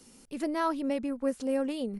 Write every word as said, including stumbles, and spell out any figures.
Even now he may be with Leoline.